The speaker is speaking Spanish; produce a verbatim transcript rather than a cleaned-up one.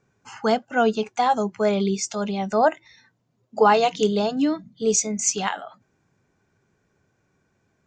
Fue proyectado por el historiador guayaquileño Lic.